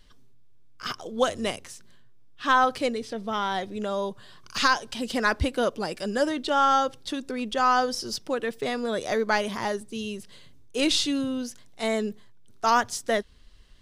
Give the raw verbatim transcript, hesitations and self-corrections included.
what next? How can they survive? You know, how can, can I pick up like another job, two, three jobs to support their family? Like everybody has these issues and thoughts that